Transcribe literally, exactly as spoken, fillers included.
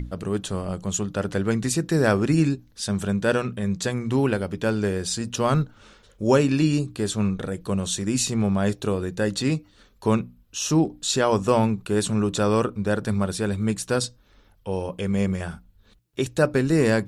Aprovecho a consultarte. El veintisiete de abril se enfrentaron en Chengdu, la capital de Sichuan, Wei Li, que es un reconocidísimo maestro de Tai Chi, con Xu Xiaodong, que es un luchador de artes marciales mixtas o M M A. Esta pelea,